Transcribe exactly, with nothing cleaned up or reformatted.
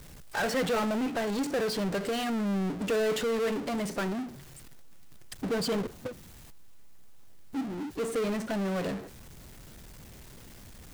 o sea, yo amo mi país, pero siento que um, yo de hecho vivo en, en España. Yo siento que estoy en España ahora.